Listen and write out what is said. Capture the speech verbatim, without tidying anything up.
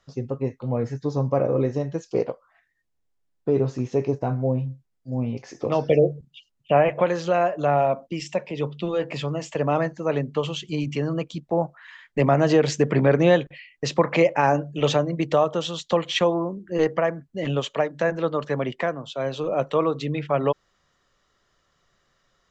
siento que, como dices tú, son para adolescentes, pero, pero sí sé que están muy, muy No, exitosas. pero ¿sabes cuál es la, la pista que yo obtuve? Que son extremadamente talentosos y tienen un equipo de managers de primer nivel. Es porque han- los han invitado a todos esos talk show eh, prime, en los prime time de los norteamericanos, a, eso, a todos los Jimmy Fallon